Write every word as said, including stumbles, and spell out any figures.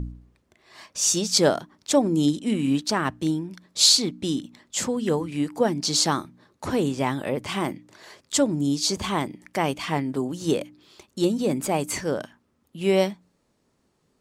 习者仲尼欲于诈兵，势必出游于冠之上，喟然而叹。仲尼之叹，盖叹鲁也。奄奄在侧，曰：